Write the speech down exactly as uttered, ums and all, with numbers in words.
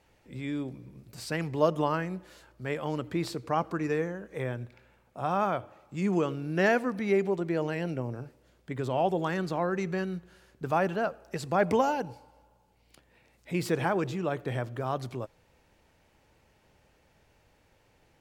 You, the same bloodline, may own a piece of property there, and ah, you will never be able to be a landowner because all the land's already been divided up. It's by blood. He said, how would you like to have God's blood?